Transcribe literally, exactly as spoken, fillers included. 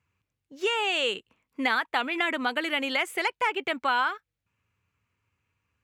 யே! நான் தமிழ்நாடு மகளிர் அணில செலக்ட் ஆகிட்டேன்பா!